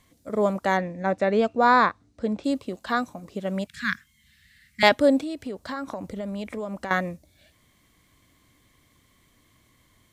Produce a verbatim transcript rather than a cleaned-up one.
รวมกันเราจะเรียกว่าพื้นที่ผิวข้างของพีระมิดค่ะและพื้นที่ผิวข้างของพีระมิดรวมกัน